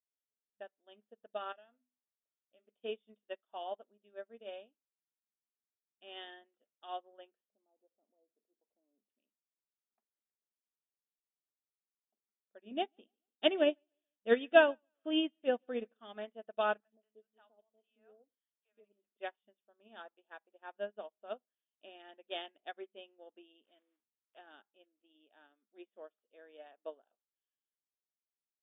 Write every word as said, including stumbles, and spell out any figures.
Got the links at the bottom, invitation to the call that we do every day, and all the links to my different ways that people can reach me. Pretty nifty. Anyway, there you go. Please feel free to comment at the bottom if this is helpful to you. If you have any suggestions for me, I'd be happy to have those also. And again, everything will be in uh, in the um, resource area below.